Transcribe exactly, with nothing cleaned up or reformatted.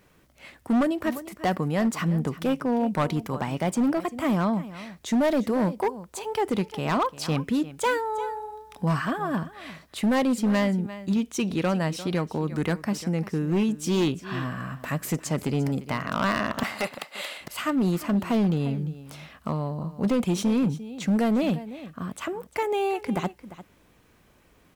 굿모닝 팝스 듣다 보면 잠도 깨고 머리도 맑아지는 것 같아요. 주말에도 꼭 챙겨 들을게요. 지엠피 짱! 와, 주말이지만 일찍 일어나시려고 노력하시는 그 의지, 아, 박수 쳐드립니다. 와. 삼이삼팔 님, 어, 오늘 대신 중간에 아, 잠깐의 그 낮,